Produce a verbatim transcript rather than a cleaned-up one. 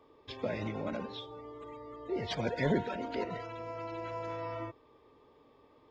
by any one of us. It's what everybody did.